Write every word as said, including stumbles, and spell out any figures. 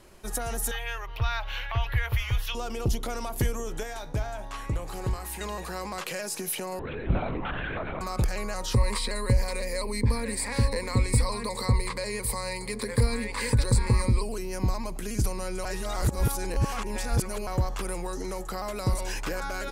It's time to sit here and reply. I don't care if you used to love me, don't you come to my funeral the day I die. Don't come to my funeral, cry my casket if you don't really love me. My pain out, you ain't share it, how the hell we buddies? And all these hoes don't call me bae if I ain't get the cutty. Dress me in Louis and mama, please don't unload your eyes, don't send it. Them shots know how I put in work, no call outs. Get back.